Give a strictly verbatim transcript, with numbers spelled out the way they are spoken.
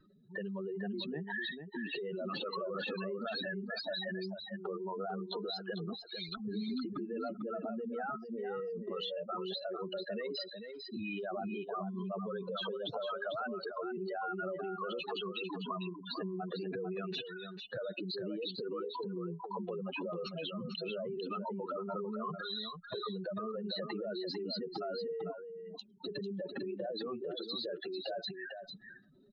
tenemos dinamismo, que la nostra col·laboració amb ells està sent molt gran tot el temps. Al principi de la pandèmia vam estar en contacte amb ells i quan vam veure que això ja estava acabant i que podíem ja anar obrint coses, estem mantenint reunions cada quinze dies per veure com podem ajudar els mesos. Nosaltres ahir es van convocar una reunió per comentar-nos la iniciativa que tenim d'activitats, i aquestes activitats